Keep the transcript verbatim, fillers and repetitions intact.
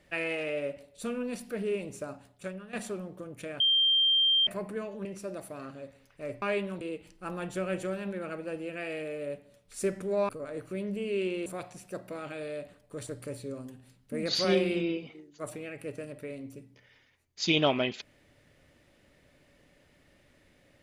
eh, sono un'esperienza, cioè non è solo un concerto, è proprio un'esperienza da fare. Eh, poi non, a maggior ragione mi verrebbe da dire se può, e quindi fatti scappare questa occasione, perché sì. Poi va a finire che te ne penti. Sì, no, ma infatti